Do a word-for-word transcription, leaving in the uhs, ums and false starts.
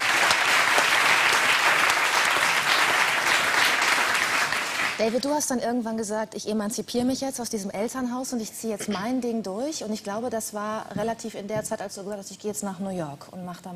David, du hast dann irgendwann gesagt, ich emanzipiere mich jetzt aus diesem Elternhaus und ich ziehe jetzt mein Ding durch. Und ich glaube, das war relativ in der Zeit, als du gesagt hast, ich gehe jetzt nach New York und mache da